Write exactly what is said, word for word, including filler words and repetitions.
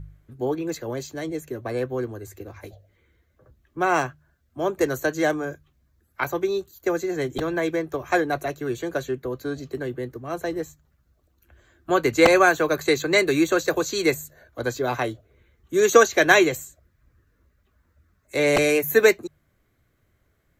ボーリングしか応援しないんですけど、バレーボールもですけど、はい。まあ、モンテのスタジアム、遊びに来てほしいですね。いろんなイベント、春、夏、秋、冬、春夏秋冬を通じてのイベント満載です。モンテ ジェイワン 昇格して初年度優勝してほしいです。私は、はい。優勝しかないです。えー、すべて、